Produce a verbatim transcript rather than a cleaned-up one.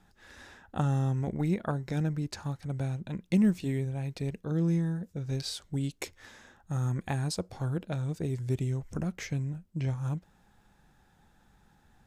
Um, we are going to be talking about an interview that I did earlier this week um, as a part of a video production job.